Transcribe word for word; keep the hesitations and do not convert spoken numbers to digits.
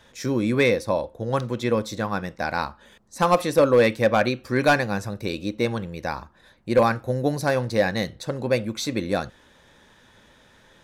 주의회에서 공원부지로 지정함에 따라 상업시설로의 개발이 불가능한 상태이기 때문입니다. 이러한 공공사용 제한은 천구백육십일 년